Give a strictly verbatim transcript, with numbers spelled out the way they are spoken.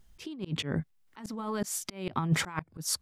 teenager, as well as stay on track with school.